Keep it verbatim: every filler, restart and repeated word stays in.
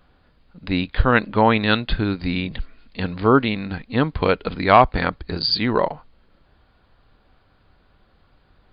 the current going into the inverting input of the op amp is zero.